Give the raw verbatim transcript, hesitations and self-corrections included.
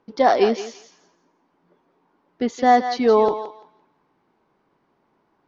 Beta is pistachio.